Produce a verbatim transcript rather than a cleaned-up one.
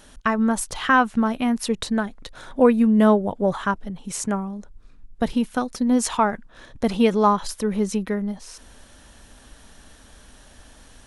"I must have my answer tonight, or you know what will happen," he snarled. But he felt in his heart that he had lost through his eagerness.